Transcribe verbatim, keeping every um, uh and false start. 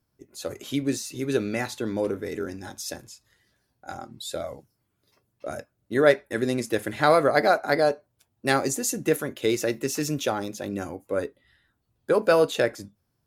so he was he was a master motivator in that sense. Um, so, but you're right, everything is different. However, I got I got now. Is this a different case? I this isn't Giants, I know, but Bill Belichick's